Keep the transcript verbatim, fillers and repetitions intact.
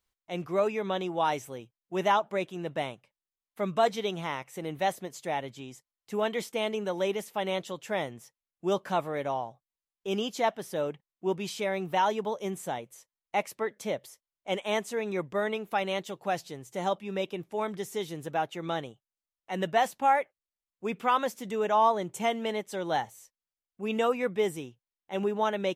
and grow your money wisely without breaking the bank. From budgeting hacks and investment strategies to understanding the latest financial trends, we'll cover it all. In each episode, we'll be sharing valuable insights, expert tips, and answering your burning financial questions to help you make informed decisions about your money. And the best part? We promise to do it all in ten minutes or less. We know you're busy, and we want to make